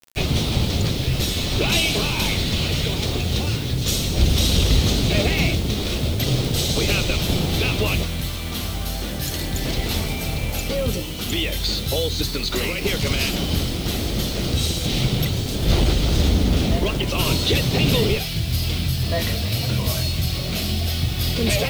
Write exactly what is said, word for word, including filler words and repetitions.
Flying high! Hey, hey! We have them. That one. Building. V X, all systems green. Right here, Command. Rockets on. Jet tangle here. Mega deployed. Construction.